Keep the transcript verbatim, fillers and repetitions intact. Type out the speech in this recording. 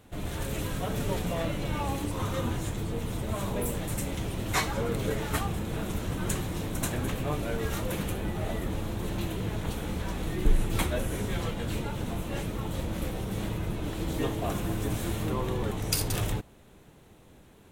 Noch was.